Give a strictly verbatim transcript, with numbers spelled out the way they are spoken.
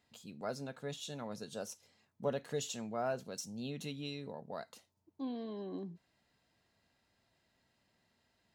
he wasn't a Christian, or was it just what a Christian was was new to you, or what? Hmm.